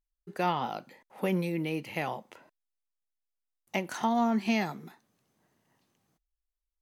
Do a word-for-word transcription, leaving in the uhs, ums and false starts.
God when you need help and call on Him.